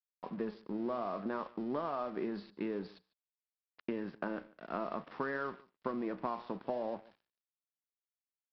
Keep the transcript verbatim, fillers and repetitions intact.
this love. Now, love is is is a, a prayer from the Apostle Paul